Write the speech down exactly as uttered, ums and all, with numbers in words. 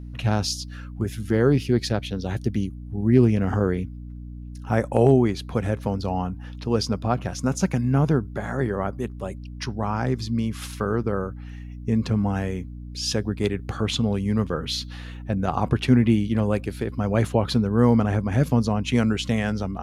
podcasts, with very few exceptions, I have to be really in a hurry. I always put headphones on to listen to podcasts. And that's like another barrier. It like drives me further into my segregated personal universe. And the opportunity, you know, like if, if my wife walks in the room and I have my headphones on, she understands I'm